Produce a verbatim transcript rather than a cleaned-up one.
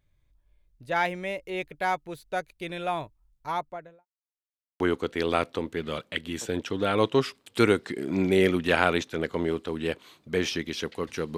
जाहिमे एकटा पुस्तक किनलहुँ आ पढ़लहुँ. Folyokat én láttam, például egészen csodálatos. Töröknél ugye hál' Istennek, amióta ugye bensőségesebb kapcsolatban